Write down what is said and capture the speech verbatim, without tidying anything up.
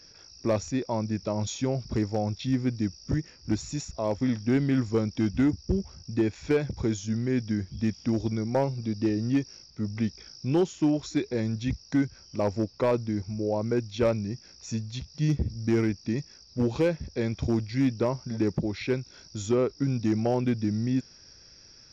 placé en détention préventive depuis le six avril deux mille vingt-deux pour des faits présumés de détournement de deniers publics. Nos sources indiquent que l'avocat de Mohamed Diané, Sidiki Berete, pourrait introduire dans les prochaines heures une demande de mise